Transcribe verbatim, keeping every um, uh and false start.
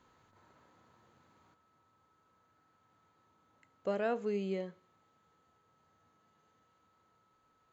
паровые